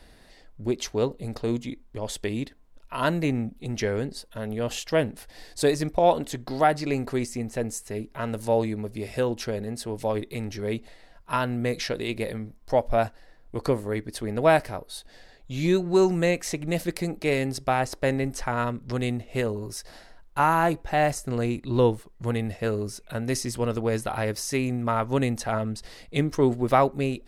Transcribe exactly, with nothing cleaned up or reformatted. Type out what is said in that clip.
which will include your speed and in endurance and your strength. So it's important to gradually increase the intensity and the volume of your hill training to avoid injury and make sure that you're getting proper recovery between the workouts. You will make significant gains by spending time running hills. I personally love running hills, and this is one of the ways that I have seen my running times improve without me